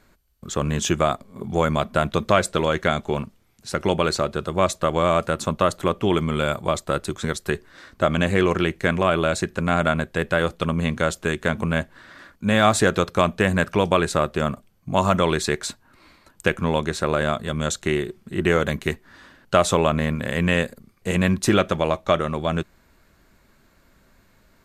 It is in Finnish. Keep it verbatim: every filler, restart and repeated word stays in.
se on niin syvä voima, että tämä nyt on taistelua ikään kuin sitä globalisaatiota vastaan. Voi ajatella, että se on taistelua tuulimyllyjä vastaan, että yksinkertaisesti tämä menee heiluriliikkeen lailla ja sitten nähdään, että ei tämä johtanut mihinkään sitten ikään kuin ne, ne asiat, jotka on tehneet globalisaation mahdollisiksi teknologisella ja, ja myöskin ideoidenkin tasolla, niin ei ne, ei ne nyt sillä tavalla kadonnut, vaan nyt